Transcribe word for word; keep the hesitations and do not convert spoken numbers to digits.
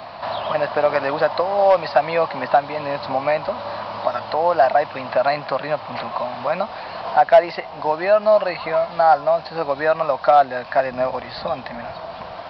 Bueno, espero que les guste a todos mis amigos que me están viendo en estos momentos, para toda la red por internet en torrino punto com. Bueno, acá dice gobierno regional, ¿no? Este es el gobierno local de acá de Nuevo Horizonte, mira.